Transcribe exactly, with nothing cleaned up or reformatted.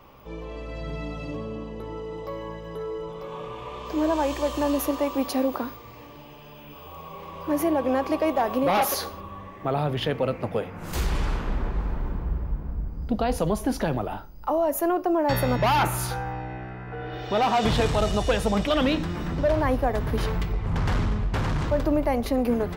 तुम्हाला वाईट वाटणार नसेल तर एक विचारू का? माझे लग्नातले काही दागिने बस, मला हा विषय परत नकोय. तू काय समजतेस काय मला? अहो असं नव्हतं म्हणायचं मला. बस, मला हा विषय परत नकोय असं म्हटलं ना मी. बरं नाही काढत विषय, पण तुम्ही टेन्शन घेऊ नका.